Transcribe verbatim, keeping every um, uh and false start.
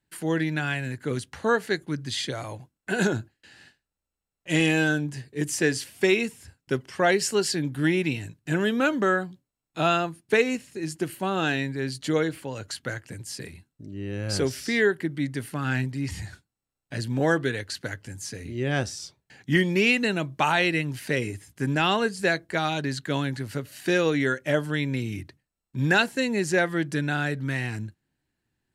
forty-nine, and it goes perfect with the show. And it says, faith, the priceless ingredient. And remember, uh, faith is defined as joyful expectancy. Yes. So fear could be defined as morbid expectancy. Yes. You need an abiding faith, the knowledge that God is going to fulfill your every need. Nothing is ever denied man,